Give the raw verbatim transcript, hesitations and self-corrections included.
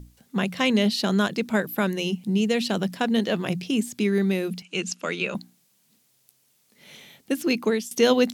My kindness shall not depart from thee, neither shall the covenant of my peace be removed. It's for you. This week, we're still with